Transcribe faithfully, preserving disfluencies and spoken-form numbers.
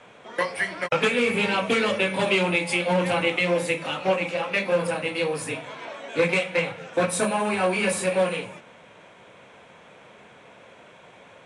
I believe in a build up the community out of the music, and money can make out of the music. You get me? But somehow we are wasting money.